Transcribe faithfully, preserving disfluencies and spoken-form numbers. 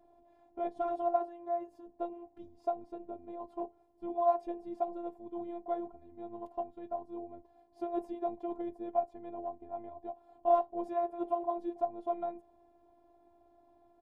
对，虽然说它是应该是等比上升的没有错，只不过它前期上升的幅度，因为怪物可能也没有那么痛，所以导致我们升个几等就可以直接把前面的王给它秒掉。啊，我现在这个状况其实涨得算蛮。